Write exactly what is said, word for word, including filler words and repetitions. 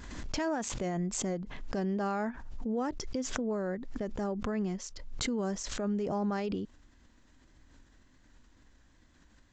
"Tell us then," said Gundhar, "what is the word that thou bringest to us from the Almighty?"